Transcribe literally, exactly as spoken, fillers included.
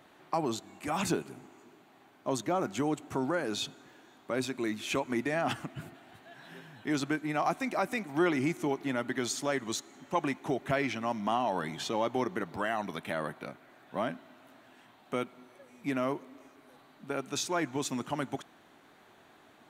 I was gutted. I was gutted. George Perez basically shot me down. He was a bit, you know, I think, I think really he thought, you know, because Slade was probably Caucasian, I'm Maori, so I brought a bit of brown to the character, right? But, you know, the, the Slade was in the comic book.